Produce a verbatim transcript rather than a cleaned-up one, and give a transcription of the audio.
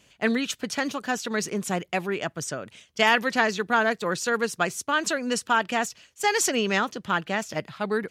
and reach potential customers inside every episode. To advertise your product or service by sponsoring this podcast, send us an email to podcast at hubbard